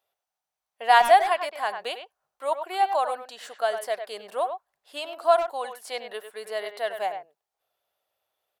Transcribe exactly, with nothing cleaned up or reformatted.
রাজারহাটে থাকবে প্রক্রিয়াকরণ tissue culture কেন্দ্র, হিমঘর কোল্ড চেন রেফ্রিজারেটর ভ্যান।